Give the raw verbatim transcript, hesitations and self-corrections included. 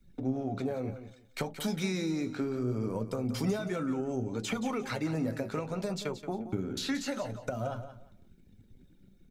뭐 그냥 격투기 그 어떤 분야별로 최고를 가리는 약간 그런 컨텐츠였고 그 실체가 없다.